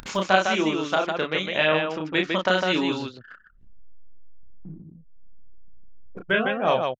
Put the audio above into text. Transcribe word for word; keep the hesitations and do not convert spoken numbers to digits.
fantasioso, sabe? Também é um filme bem fantasioso. Bem legal.